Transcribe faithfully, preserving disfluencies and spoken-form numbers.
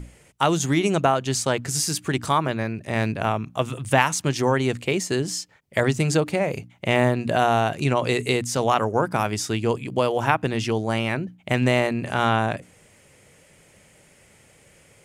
I was reading about just like, because this is pretty common, and, and um, a vast majority of cases, everything's okay. And, uh, you know, it, it's a lot of work, obviously. You'll, what will happen is you'll land, and then uh,